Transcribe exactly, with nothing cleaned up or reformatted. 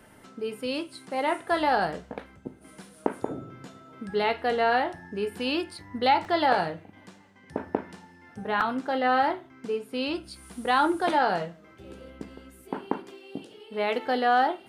This is parrot color. Black color. This is black color. Brown color. This is brown color. Red color.